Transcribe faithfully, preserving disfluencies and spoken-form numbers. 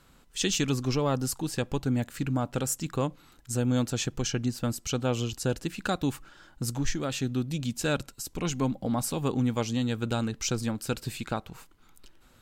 W sieci rozgorzała dyskusja po tym, jak firma Trustico, zajmująca się pośrednictwem sprzedaży certyfikatów, zgłosiła się do DigiCert z prośbą o masowe unieważnienie wydanych przez nią certyfikatów.